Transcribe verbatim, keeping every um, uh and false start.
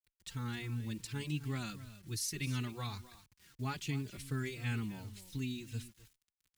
time when Tiny Grub was sitting on a rock, watching a furry animal flee the